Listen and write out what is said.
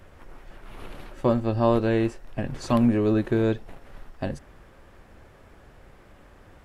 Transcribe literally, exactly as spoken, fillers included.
fun for the holidays, and the songs are really good, and it's